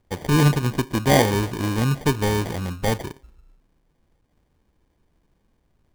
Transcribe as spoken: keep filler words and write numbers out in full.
For three hundred fifty dollars, rent surveys and a budget.